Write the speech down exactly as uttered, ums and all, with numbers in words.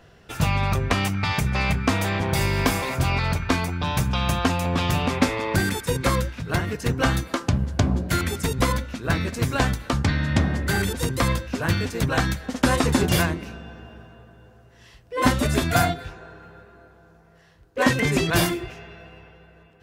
Blankety blank, blankety blank, blankety blank, blankety blank, blankety blank, blankety blank.